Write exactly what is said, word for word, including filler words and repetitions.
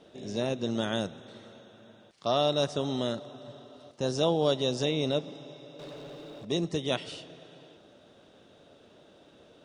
زاد المعاد. قال: ثم تزوج زينب بنت جحش